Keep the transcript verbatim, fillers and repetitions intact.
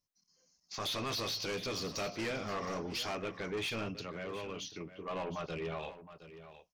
Façanes estretes de tàpia arrebossada que deixen entreveure l'estructura del material.